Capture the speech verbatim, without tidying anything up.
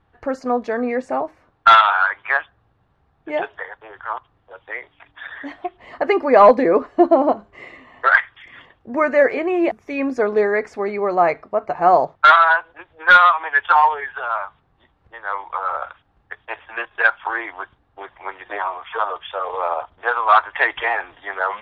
personal journey yourself? Uh, I guess. Yeah. Just dancing across, I think. I think we all do. Right. Were there any themes or lyrics where you were like, what the hell? Uh, no, I mean, it's always, uh, you know, uh, it's misstep free with, with when you're dealing with Philip, so uh, there's a lot to take in, you know.